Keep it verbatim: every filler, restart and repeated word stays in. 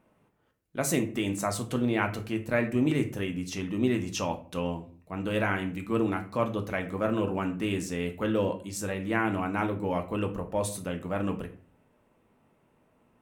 La sentenza ha sottolineato che tra il duemilatredici e il duemiladiciotto, quando era in vigore un accordo tra il governo ruandese e quello israeliano analogo a quello proposto dal governo britannico,